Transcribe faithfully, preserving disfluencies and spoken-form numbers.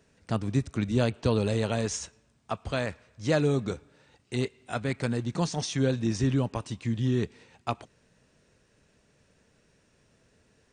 Quand vous dites que le directeur de l'A R S, après dialogue et avec un avis consensuel des élus en particulier, après